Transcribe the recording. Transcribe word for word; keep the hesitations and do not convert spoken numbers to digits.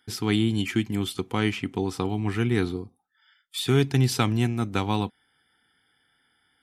своей ничуть не уступающей полосовому железу. Все это, несомненно, давало